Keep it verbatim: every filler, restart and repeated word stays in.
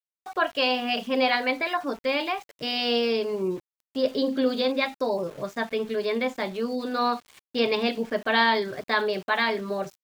porque generalmente los hoteles eh, incluyen ya todo, o sea, te incluyen desayuno, tienes el buffet para el, también para almuerzo,